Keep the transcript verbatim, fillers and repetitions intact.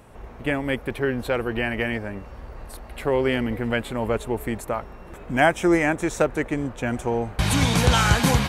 You can't make detergents out of organic anything. It's petroleum and conventional vegetable feedstock. Naturally antiseptic and gentle.